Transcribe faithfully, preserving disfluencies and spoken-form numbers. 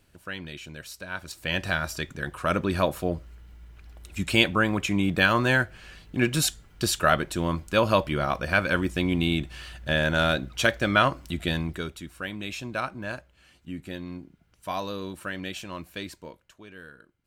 Frame Nation. Their staff is fantastic. They're incredibly helpful. If you can't bring what you need down there, you know, just describe it to them. They'll help you out. They have everything you need. And uh, check them out. You can go to frame nation dot net. You can follow Frame Nation on Facebook, Twitter,